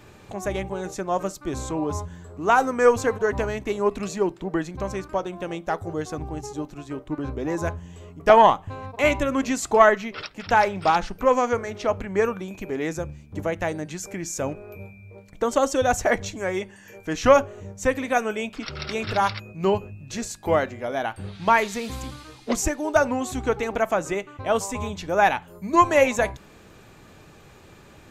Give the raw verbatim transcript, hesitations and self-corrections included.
conseguem conhecer novas pessoas. Lá no meu servidor também tem outros youtubers, então vocês podem também estar tá conversando com esses outros youtubers, beleza? Então, ó, entra no Discord que tá aí embaixo, provavelmente é o primeiro link, beleza? Que vai estar tá aí na descrição. Então só você olhar certinho aí, fechou? Você clicar no link e entrar no Discord, galera. Mas enfim, o segundo anúncio que eu tenho pra fazer é o seguinte, galera. No mês aqui